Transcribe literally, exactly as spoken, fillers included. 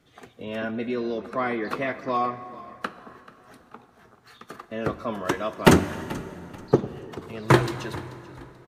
and maybe a little pry of your cat claw, and it'll come right up on it. And literally just